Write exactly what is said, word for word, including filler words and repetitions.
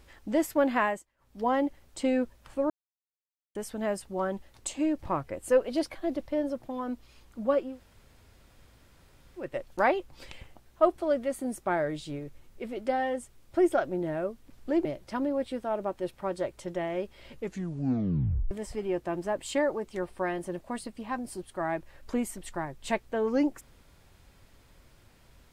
This one has one, two, three. This one has one, two pockets. So it just kind of depends upon what you do with it, right? Hopefully this inspires you. If it does, please let me know. Leave it. Tell me what you thought about this project today. If you will, give this video a thumbs up, share it with your friends, and of course, if you haven't subscribed, please subscribe. Check the links